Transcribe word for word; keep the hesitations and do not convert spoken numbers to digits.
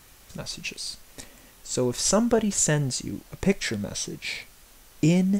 messages. So if somebody sends you a picture message in